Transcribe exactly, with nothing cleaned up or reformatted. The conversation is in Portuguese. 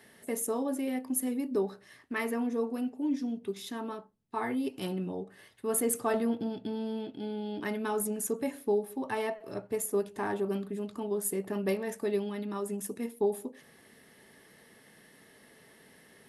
pessoas e é com servidor, mas é um jogo em conjunto, chama Party Animal. Tipo, você escolhe um, um, um- um animalzinho super fofo, aí a, a pessoa que tá jogando junto com você também vai escolher um animalzinho super fofo.